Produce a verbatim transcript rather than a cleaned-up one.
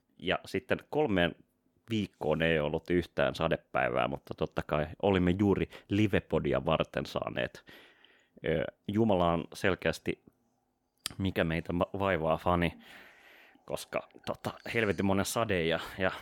Ja sitten kolmeen viikkoon ei ollut yhtään sadepäivää, mutta totta kai olimme juuri livepodia varten saaneet. Jumala on selkeästi, mikä meitä vaivaa, fani, koska tota, helvetin monen sade ja, ja